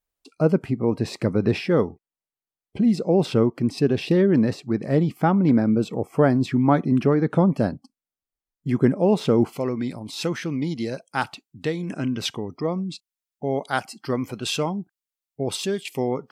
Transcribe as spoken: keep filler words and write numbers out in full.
other people discover this show. Please also consider sharing this with any family members or friends who might enjoy the content. You can also follow me on social media at Dane underscore drums or at Drum for the Song, or search for